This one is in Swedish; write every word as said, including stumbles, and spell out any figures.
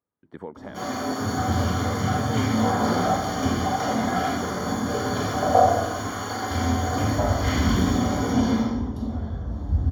Ut i folks hem.